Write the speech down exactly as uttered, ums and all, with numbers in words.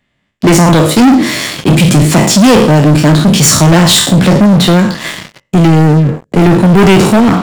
les endorphines, et puis t'es fatigué, quoi. Donc il y a un truc qui se relâche complètement, tu vois. Et le, et le combo des trois,